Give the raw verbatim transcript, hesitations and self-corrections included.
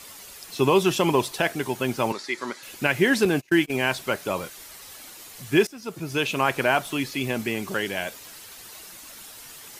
So those are some of those technical things I want to see from it. Now, here's an intriguing aspect of it. This is a position I could absolutely see him being great at.